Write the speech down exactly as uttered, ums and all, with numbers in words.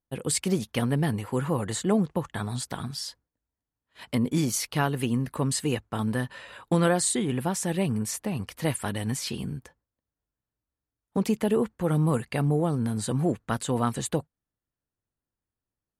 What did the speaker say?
och skrikande människor hördes långt borta någonstans. En iskall vind kom svepande och några sylvassa regnstänk träffade hennes kind. Hon tittade upp på de mörka molnen som hopats ovanför Stockholm.